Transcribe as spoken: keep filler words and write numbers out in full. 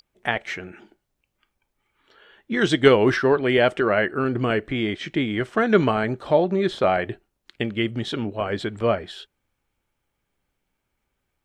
Action. Years ago, shortly after I earned my P H D, a friend of mine called me aside and gave me some wise advice.